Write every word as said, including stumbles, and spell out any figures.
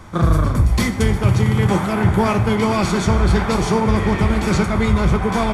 Intenta Chile buscar el cuarto y lo hace sobre el sector zurdo, justamente ese camino, se ocupaba